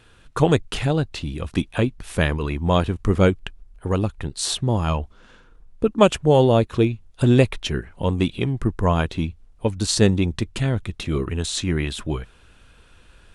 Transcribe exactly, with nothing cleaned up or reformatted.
Comicality of the ape family might have provoked a reluctant smile, but much more likely a lecture on the impropriety of descending to caricature in a serious work.